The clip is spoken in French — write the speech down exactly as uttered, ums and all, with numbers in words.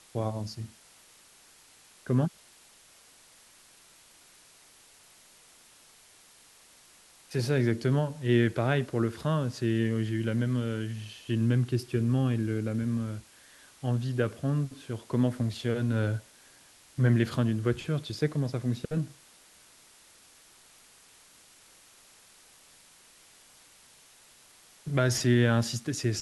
pour avancer. Comment? C'est ça exactement et pareil pour le frein, c'est j'ai eu la même, heu, j'ai le même questionnement et le la même, heu, envie d'apprendre sur comment fonctionnent, heu, même les freins d'une voiture. Tu sais comment ça fonctionne? Bah, c'est un systè c'est